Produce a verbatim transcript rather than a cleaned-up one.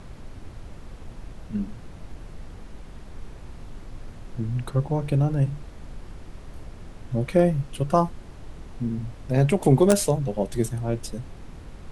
음, 음, 그럴 것 같긴 하네. 오케이, 좋다. 음, 내가 좀 궁금했어. 너가 어떻게 생각할지.